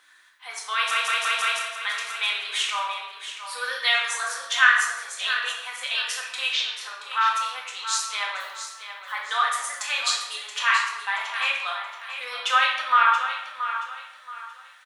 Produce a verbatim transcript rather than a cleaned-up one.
His voice and his memory strong, so that there was little chance of his ending his exhortation till the party had reached Stirling, had not his attention been attracted by a pedlar who had joined the march